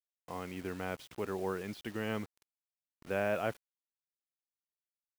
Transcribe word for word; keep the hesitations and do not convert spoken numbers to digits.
on either Maps, Twitter, or Instagram that I